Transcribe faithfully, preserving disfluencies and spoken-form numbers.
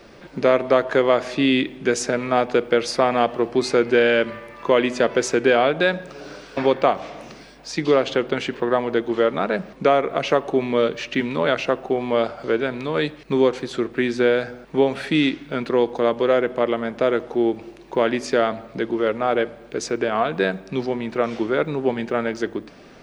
dar dacă va fi desemnată persoana propusă de coaliția P S D-ALDE, vom vota. Sigur, așteptăm și programul de guvernare, dar așa cum știm noi, așa cum vedem noi, nu vor fi surprize. Vom fi într-o colaborare parlamentară cu coaliția de guvernare P S D-ALDE, nu vom intra în guvern, nu vom intra în executiv.